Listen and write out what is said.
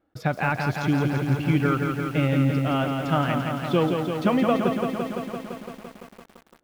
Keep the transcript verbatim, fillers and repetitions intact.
have access to with a computer and uh, time. So tell me about the